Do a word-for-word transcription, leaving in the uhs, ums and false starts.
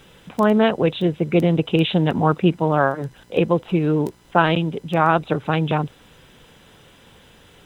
employment, which is a good indication that more people are able to find jobs or find jobs